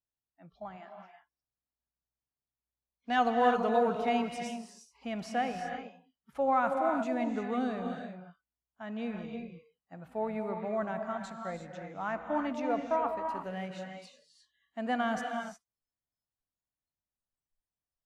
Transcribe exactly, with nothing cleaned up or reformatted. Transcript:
and plant. Now the word of the Lord came to him, saying, Before I formed you in the womb, I knew you, and before you were born, I consecrated you. I appointed you a prophet to the nations. And then I